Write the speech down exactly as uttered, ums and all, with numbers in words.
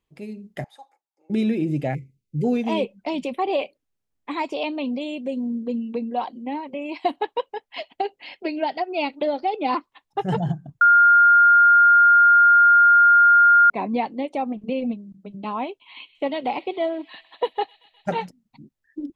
Cái cảm xúc bi lụy gì cả. Vui Ê, thì ê chị phát hiện hai chị em mình đi bình bình bình luận đó, đi bình luận âm nhạc được ấy nhỉ? Cảm nhận đấy, cho mình đi mình mình nói cho nó đã cái đư. thật